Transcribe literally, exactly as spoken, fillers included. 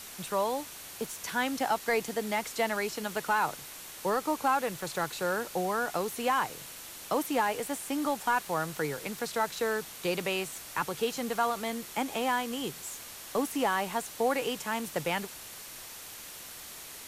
Control, it's time to upgrade to the next generation of the cloud. Oracle Cloud Infrastructure, or O C I. O C I is a single platform for your infrastructure, database, application development, and A I needs. O C I has four to eight times the bandwidth